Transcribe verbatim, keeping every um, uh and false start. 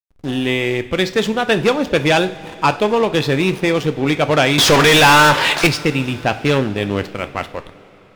le prestes una atención especial a todo lo que se dice o se publica por ahí sobre la esterilización de nuestras mascotas.